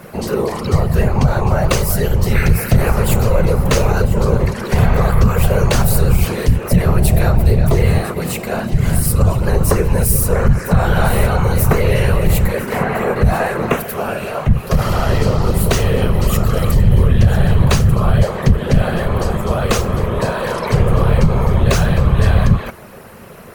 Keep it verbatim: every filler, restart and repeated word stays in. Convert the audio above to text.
Думно дыма моей сердец, девочку люблю одну, похожа на всю жизнь. Девочка, привет, девочка, словно дивный сон. По району с девочкой гуляем вдвоем. По району с девочкой гуляем вдвоем. Гуляем вдвоем, гуляем вдвоем, гуляем, гуляем.